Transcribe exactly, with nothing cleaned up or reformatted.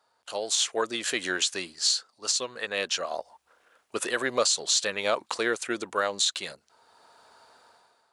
Tall, swarthy figures these, lissom and agile, with every muscle standing out clear through the brown skin.